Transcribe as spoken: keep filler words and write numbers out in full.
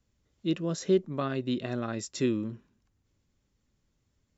It was hit by the Allies too.